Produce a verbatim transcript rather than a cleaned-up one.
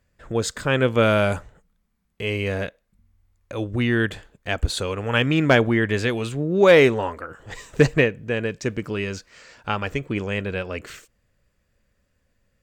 was kind of a a a weird episode. And what I mean by weird is it was way longer than it than it typically is. Um, I think we landed at like